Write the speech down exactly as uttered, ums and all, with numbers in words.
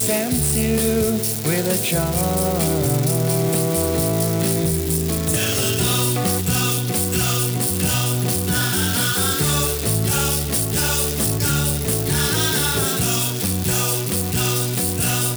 tempt you with a charm.